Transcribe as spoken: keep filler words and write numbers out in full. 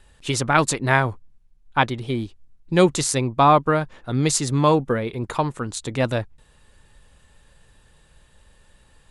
She's about it now," added he, noticing Barbara and Missus Mowbray in conference together.